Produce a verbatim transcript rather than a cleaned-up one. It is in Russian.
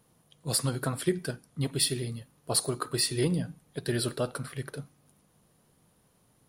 В основе конфликта не поселение, поскольку поселение — это результат конфликта.